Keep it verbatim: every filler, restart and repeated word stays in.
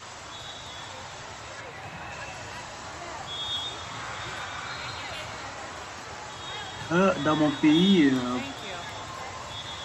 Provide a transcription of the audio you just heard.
Euh, dans mon pays, euh,